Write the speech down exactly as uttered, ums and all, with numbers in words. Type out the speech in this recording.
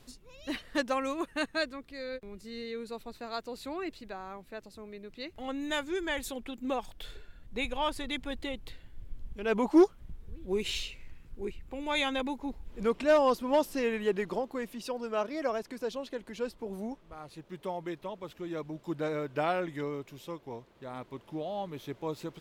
dans l'eau. Donc euh, on dit aux enfants de faire attention et puis bah on fait attention où on met nos pieds. On en a vu mais elles sont toutes mortes. Des grosses et des petites. Il y en a beaucoup ? Oui. Oui, pour moi il y en a beaucoup. Et donc là en ce moment c'est, il y a des grands coefficients de marée, alors est-ce que ça change quelque chose pour vous ? Bah, c'est plutôt embêtant parce qu'il y a beaucoup d'algues, tout ça quoi. Il y a un peu de courant mais c'est pas, c'est,